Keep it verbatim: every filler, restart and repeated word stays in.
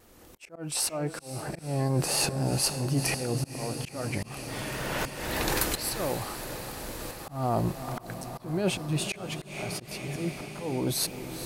charge cycle and uh, some details about charging. So, um, to measure discharge capacity, they propose